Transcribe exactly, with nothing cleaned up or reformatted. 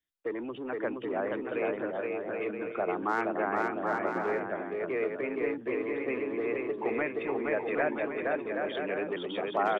Tenemos una cantidad de empresas en Bucaramanga, en que dependen de este comercio bilateral, los señores de los zapatos,